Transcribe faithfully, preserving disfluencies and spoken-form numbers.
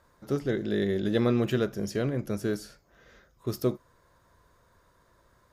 Entonces le, le, le llaman mucho la atención, entonces justo